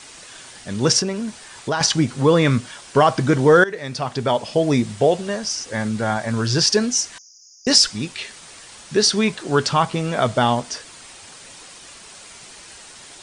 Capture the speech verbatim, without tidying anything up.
and listening. Last week, William brought the good word and talked about holy boldness and uh, and resistance. This week, this week we're talking about